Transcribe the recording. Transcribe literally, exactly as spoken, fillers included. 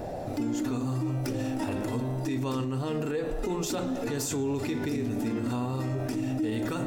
Hän otti vanhan reppunsa ja sulki pirtin haan. Ei